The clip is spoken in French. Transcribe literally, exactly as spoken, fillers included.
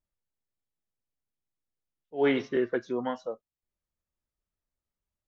Oui, c'est effectivement ça.